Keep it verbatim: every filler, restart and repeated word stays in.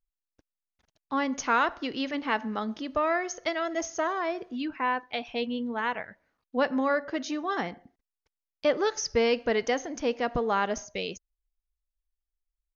On top, you even have monkey bars, and on the side, you have a hanging ladder. What more could you want? It looks big, but it doesn't take up a lot of space.